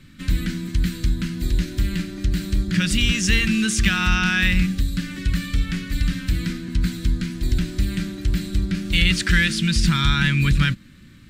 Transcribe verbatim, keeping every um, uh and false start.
'Cause he's in the sky. It's Christmas time with my